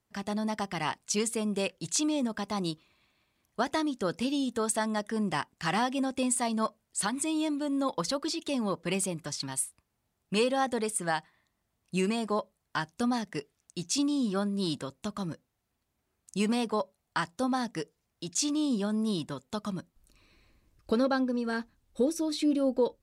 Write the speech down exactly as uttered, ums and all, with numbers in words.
方の中から抽選でいち名の方に、ワタミとテリー伊藤さんが組んだ唐揚げの天才のさんぜんえんぶんのお食事券をプレゼントします。メールアドレスは、夢ごアットマークいちにーよんにードットコム、夢ごアットマークいちにーよんにードットコム。この番組は放送終了後、